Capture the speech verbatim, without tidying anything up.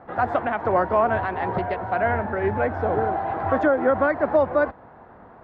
That's something I have to work on and, and keep getting fitter and improve, like, so. But you're, you're back to full fit.